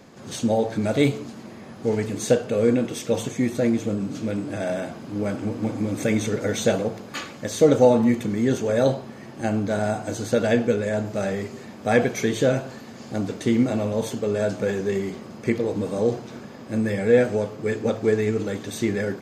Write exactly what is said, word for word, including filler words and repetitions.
a small committee where we can sit down and discuss a few things when when uh, when, when when things are, are set up. It's sort of all new to me as well, and uh, as I said, I'll be led by by Patricia and the team, and I'll also be led by the people of Moville in the area, what way, what way they would like to see their